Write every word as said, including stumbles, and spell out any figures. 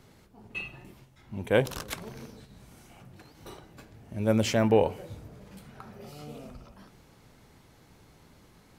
Okay? And then the Shambua.